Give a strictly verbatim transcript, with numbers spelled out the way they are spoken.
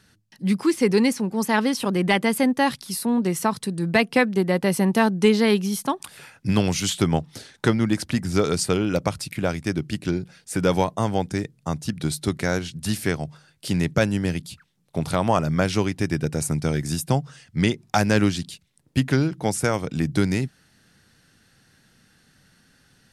Du coup, ces données sont conservées sur des data centers qui sont des sortes de backup des data centers déjà existants ? Non, justement. Comme nous l'explique The Hustle, la particularité de Pickle, c'est d'avoir inventé un type de stockage différent, qui n'est pas numérique, contrairement à la majorité des data centers existants, mais analogique. Pickle conserve les données